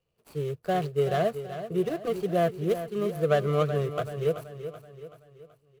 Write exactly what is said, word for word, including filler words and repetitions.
Ты каждый раз берешь на себя ответственность за возможные последствия.